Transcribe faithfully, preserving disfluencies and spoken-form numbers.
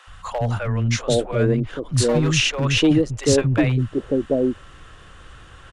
call her untrustworthy until you're sure she has disobeyed.